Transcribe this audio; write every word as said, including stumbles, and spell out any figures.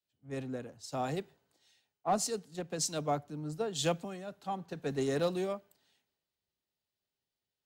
verilere sahip. Asya cephesine baktığımızda Japonya tam tepede yer alıyor.